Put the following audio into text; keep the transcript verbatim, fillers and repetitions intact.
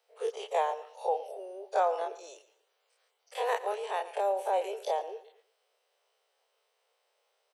พฤติการของครูเก่านำอีกคณะบริหารเก่าฝ่ายเวียงจันทน์